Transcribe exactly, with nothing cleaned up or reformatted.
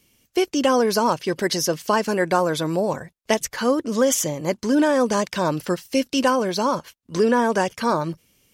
fifty dollars off your purchase of five hundred dollars or more. That's code LISTEN at Blue Nile dot com for fifty dollars off. Blue Nile dot com,